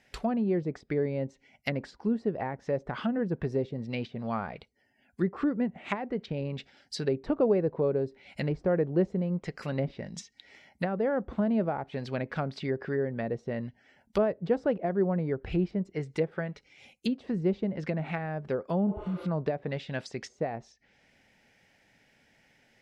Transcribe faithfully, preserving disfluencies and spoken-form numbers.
twenty years experience, and exclusive access to hundreds of positions nationwide. Recruitment had to change, so they took away the quotas and they started listening to clinicians. Now, there are plenty of options when it comes to your career in medicine, but just like every one of your patients is different, each physician is going to have their own personal definition of success.